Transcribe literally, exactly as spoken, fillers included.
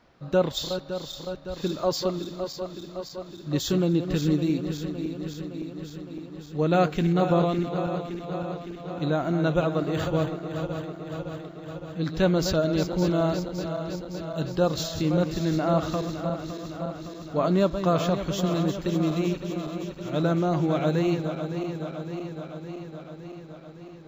درس في الأصل لسنن الترمذي، ولكن نظرا إلى أن بعض الإخوة التمس أن يكون الدرس في متن آخر وأن يبقى شرح سنن الترمذي على ما هو عليه،